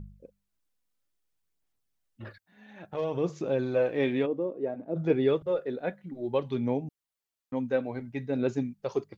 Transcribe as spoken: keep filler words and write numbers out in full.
هو بُص ال الرياضة يعني قبل الرياضة الأكل وبرضه النوم، النوم ده مهم جدًا لازم تاخد